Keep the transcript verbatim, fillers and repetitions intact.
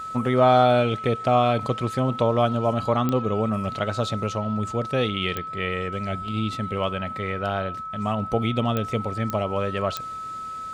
Un rival que está en construcción, todos los años va mejorando, pero bueno, en nuestra casa siempre somos muy fuertes y el que venga aquí siempre va a tener que dar un poquito más del cien por cien para poder llevarse.